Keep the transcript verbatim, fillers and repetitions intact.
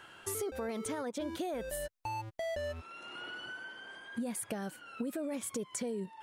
Super intelligent kids. Yes, Gov, we've arrested two.